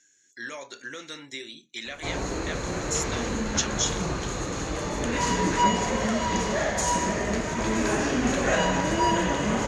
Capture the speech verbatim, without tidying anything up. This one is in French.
Lord Londonderry est l'arrière-grand-père de Winston Churchill.